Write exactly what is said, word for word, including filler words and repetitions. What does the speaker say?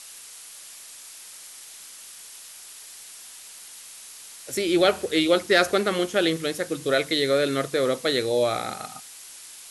Sí, igual, igual te das cuenta mucho de la influencia cultural que llegó del norte de Europa, llegó a,